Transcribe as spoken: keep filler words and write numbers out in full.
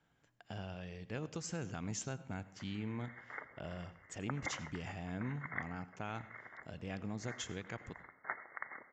Jde o to se zamyslet nad tím celým příběhem. Ona ta diagnóza člověka